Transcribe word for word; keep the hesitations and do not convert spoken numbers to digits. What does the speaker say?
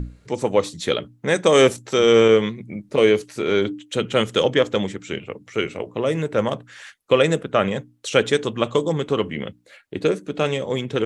poza właścicielem. To jest, to jest częsty objaw, temu się przyjrzał. przyjrzał. Kolejny temat, kolejne pytanie, trzecie, to dla kogo my to robimy? I to jest pytanie o interes.